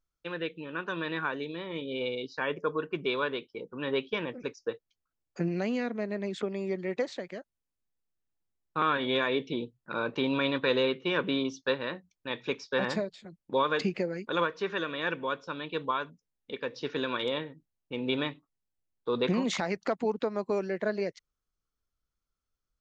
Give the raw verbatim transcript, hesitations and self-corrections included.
में देखनी हो ना तो मैंने हाल ही में ये शाहिद कपूर की देवा देखी है। तुमने देखी है नेटफ्लिक्स पे? नहीं यार, मैंने नहीं सुनी। ये लेटेस्ट है क्या? हाँ ये आई थी, अ, तीन महीने पहले आई थी, अभी इस पे है, नेटफ्लिक्स पे है। अच्छा अच्छा। बहुत अच्छ- ठीक है भाई। मतलब अच्छी फिल्म है यार, बहुत समय के बाद एक अच्छी फिल्म आई है हिंदी में, तो देखो। हम्म शाहिद कपूर तो मेरे को लिटरली अच्छा।